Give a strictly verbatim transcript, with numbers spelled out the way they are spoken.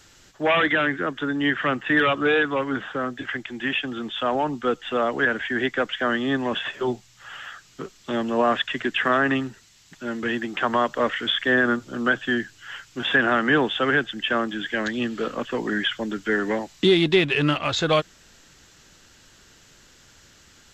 worry going up to the new frontier up there, like with uh, different conditions and so on. But uh, we had a few hiccups going in. Lost Hill um, the last kick of training, um, but he didn't come up after a scan, and, and Matthew was sent home ill. So we had some challenges going in, but I thought we responded very well. Yeah, you did, and I said I.